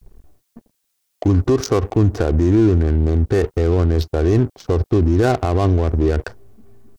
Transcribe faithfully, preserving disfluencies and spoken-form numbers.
Kultur sorkuntza dirudunen menpe egon ez dadin sortu dira abangoardiak.